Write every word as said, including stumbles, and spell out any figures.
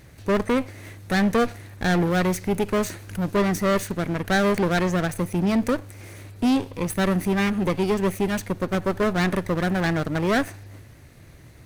transporte, tanto a lugares críticos como pueden ser supermercados, lugares de abastecimiento, y estar encima de aquellos vecinos que poco a poco van recobrando la normalidad.